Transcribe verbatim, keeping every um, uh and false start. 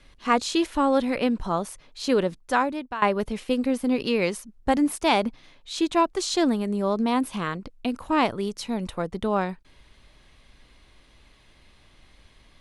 Had she followed her impulse, she would have darted by with her fingers in her ears, but instead, she dropped the shilling in the old man's hand and quietly turned toward the door.